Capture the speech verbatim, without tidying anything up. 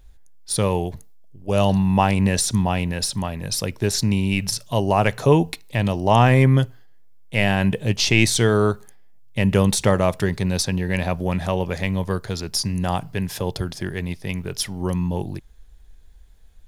So, well, minus, minus, minus. Like this needs a lot of Coke and a lime and a chaser. And don't start off drinking this and you're going to have one hell of a hangover because it's not been filtered through anything that's remotely